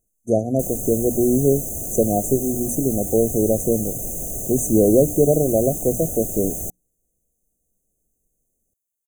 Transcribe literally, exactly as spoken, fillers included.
Ya es una cuestión que tú dices, se me hace difícil y no puedo seguir haciendo. Y si ella quiere arreglar las cosas, pues que